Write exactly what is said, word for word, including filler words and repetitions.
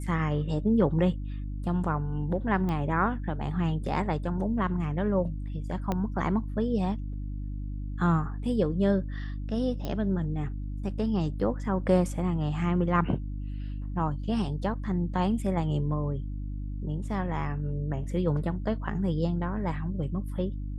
xài thẻ tín dụng đi trong vòng bốn mươi lăm ngày đó, rồi bạn hoàn trả lại trong bốn mươi lăm ngày đó luôn, thì sẽ không mất lãi mất phí gì hết. Ờ, thí dụ như cái thẻ bên mình nè, cái ngày chốt sau kê sẽ là ngày hai mươi lăm, rồi cái hạn chót thanh toán sẽ là ngày mười, miễn sao là bạn sử dụng trong cái khoảng thời gian đó là không bị mất phí.